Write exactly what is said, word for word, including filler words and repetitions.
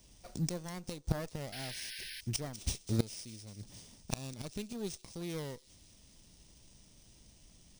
Devontae Parker-esque jump this season. And I think it was clear